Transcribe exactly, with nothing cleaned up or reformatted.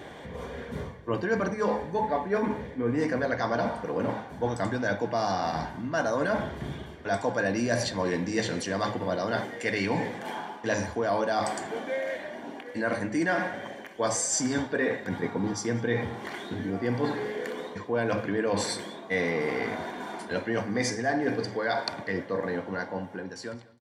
Por lo anterior partido, Boca campeón. Me olvidé de cambiar la cámara, pero bueno, Boca campeón de la Copa Maradona. La Copa de la Liga se llama hoy en día, ya no se llama más Copa Maradona, creo. La se juega ahora en Argentina. Juega siempre, entre comillas siempre, en los últimos tiempos. Se juega en los primeros, eh, en los primeros meses del año y después se juega el torneo como una complementación.